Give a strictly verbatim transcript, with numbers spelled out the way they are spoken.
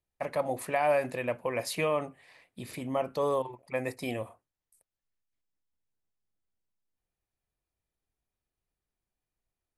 estar camuflada entre la población y filmar todo clandestino.